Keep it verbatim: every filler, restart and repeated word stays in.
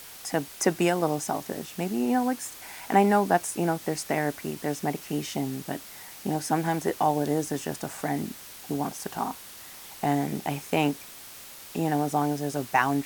to, to be a little selfish. Maybe, you know, like, and I know that's, you know, there's therapy, there's medication, but, you know, sometimes it, all it is is just a friend who wants to talk. And I think, you know, as long as there's a boundary